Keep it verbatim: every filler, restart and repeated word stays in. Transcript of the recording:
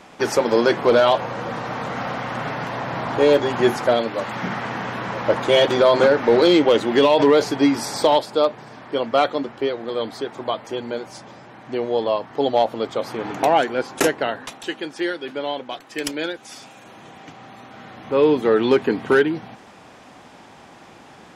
Get some of the liquid out. And it gets kind of a, a candied on there. But anyways, we'll get all the rest of these sauced up. Get them back on the pit. We're going to let them sit for about ten minutes. Then we'll uh, pull them off and let y'all see them again. All right, let's check our chickens here. They've been on about ten minutes. Those are looking pretty.